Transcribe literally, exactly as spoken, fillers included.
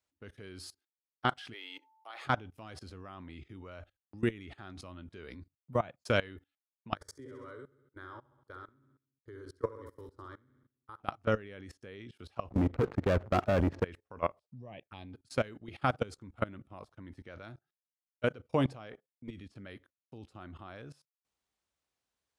because actually I had advisors around me who were really hands-on and doing. Right. So my C O O now, Dan, who has joined me full-time, at that very early stage was helping me put together that early stage product. Right. And so we had those component parts coming together. At the point I needed to make full-time hires,